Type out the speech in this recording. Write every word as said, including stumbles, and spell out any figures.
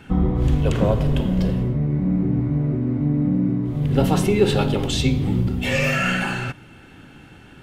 Le ho provate tutte. Mi dà fastidio se la chiamo Sigmund.